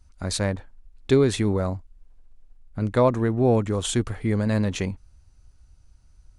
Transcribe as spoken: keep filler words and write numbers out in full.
I said. Do as you will, and God reward your superhuman energy.